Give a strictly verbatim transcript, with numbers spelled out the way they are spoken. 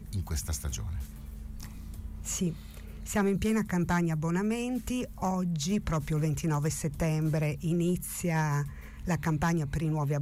in questa stagione. Sì, siamo in piena campagna abbonamenti. Oggi, proprio il ventinove settembre, inizia la campagna per i nuovi